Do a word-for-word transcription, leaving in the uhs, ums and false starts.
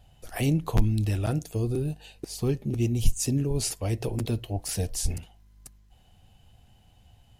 Das Einkommen der Landwirte sollten wir nicht sinnlos weiter unter Druck setzen.